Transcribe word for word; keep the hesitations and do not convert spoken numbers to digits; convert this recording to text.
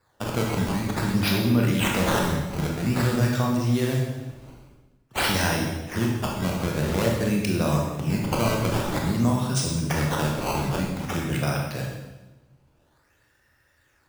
Een zomer is dat politiek wil kandideren. Ja, ich will aber noch eine Lehrerin lassen, nicht nicht machen, sondern darüber werden.